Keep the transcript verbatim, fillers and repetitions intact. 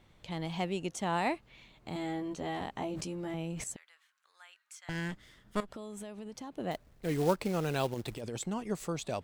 kind of heavy guitar, and uh, I do my sort of light uh, vocals over the top of it. Now, you're working on an album together. It's not your first album.